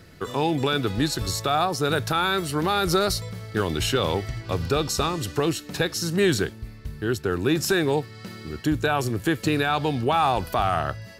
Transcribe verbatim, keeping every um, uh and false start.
Their own blend of musical styles that at times reminds us, here on the show, of Doug Sahn's approach to Texas music. Here's their lead single from the two thousand fifteen album, Wildfire.